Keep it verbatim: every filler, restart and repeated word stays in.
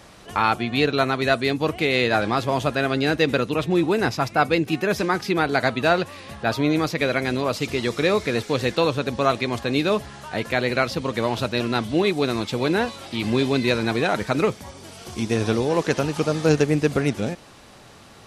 a vivir la Navidad bien, porque además vamos a tener mañana temperaturas muy buenas, hasta veintitrés de máxima en la capital, las mínimas se quedarán en nueve, así que yo creo que después de todo ese temporal que hemos tenido hay que alegrarse porque vamos a tener una muy buena Nochebuena y muy buen día de Navidad, Alejandro. Y desde luego los que están disfrutando desde bien tempranito, ¿eh?